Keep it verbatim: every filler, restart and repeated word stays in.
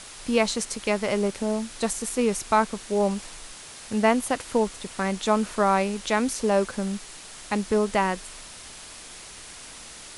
the ashes together a little, just to see a spark of warmth, and then set forth to find John Fry, Jem Slocum, and Bill Dadds.